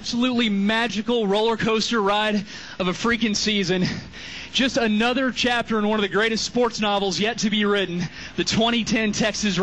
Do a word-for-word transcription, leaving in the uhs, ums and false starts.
Absolutely magical roller coaster ride of a freaking season. Just another chapter in one of the greatest sports novels yet to be written, the twenty ten Texas